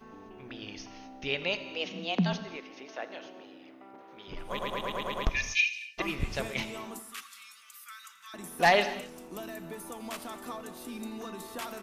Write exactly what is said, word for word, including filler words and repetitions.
Mis... Tiene mis nietos de dieciséis años. Mi... Mi... La es...